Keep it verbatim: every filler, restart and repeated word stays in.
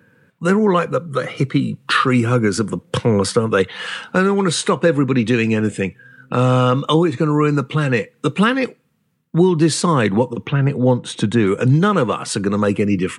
They're all like the, the hippie tree huggers of the past, aren't they? And they want to stop everybody doing anything. Um, oh, it's going to ruin the planet. The planet will decide what the planet wants to do, and none of us are going to make any difference.